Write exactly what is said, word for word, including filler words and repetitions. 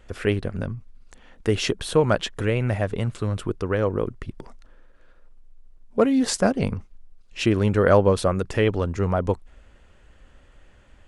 afraid of them. They ship so much grain they have influence with the railroad people. What are you studying? She leaned her elbows on the table and drew my book